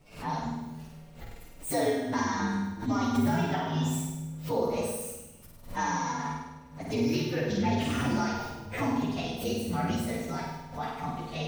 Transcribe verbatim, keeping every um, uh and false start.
Um, so uh, my guidelines for this uh, deliberately make my life complicated, my research life quite complicated.